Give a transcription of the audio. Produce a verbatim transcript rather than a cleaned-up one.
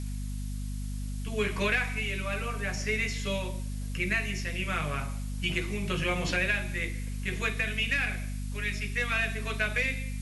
tuvo el coraje y el valor de hacer eso que nadie se animaba y que juntos llevamos adelante, que fue terminar con el sistema de F J P